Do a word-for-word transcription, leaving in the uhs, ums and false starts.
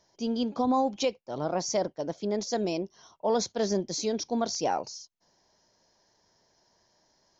tinguin com a objecte la recerca de finançament o les presentacions comercials.